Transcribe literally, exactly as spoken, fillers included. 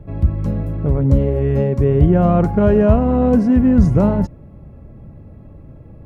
В небе яркая звезда